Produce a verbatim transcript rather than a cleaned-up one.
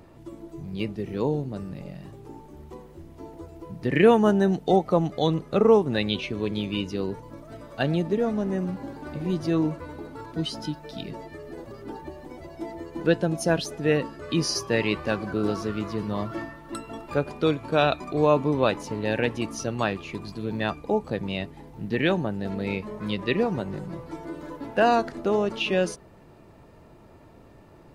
недреманные. Дреманным оком он ровно ничего не видел, а недреманным видел пустяки. В этом царстве истори так было заведено. Как только у обывателя родится мальчик с двумя оками, дреманным и недреманным, так тотчас